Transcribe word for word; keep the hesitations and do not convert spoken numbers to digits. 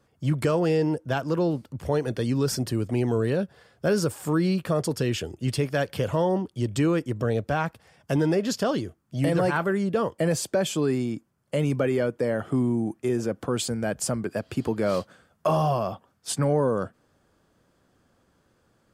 You go in, that little appointment that you listen to with me and Maria, that is a free consultation. You take that kit home, you do it, you bring it back, and then they just tell you. You and either like, have it or you don't. And especially anybody out there who is a person that some that people go, oh, snorer.